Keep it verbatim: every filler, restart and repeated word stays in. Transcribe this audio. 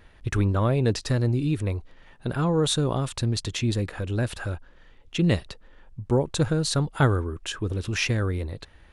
Between nine and ten in the evening, an hour or so after Mister Cheesacre had left her, Jeanette brought to her some arrowroot with a little sherry in it,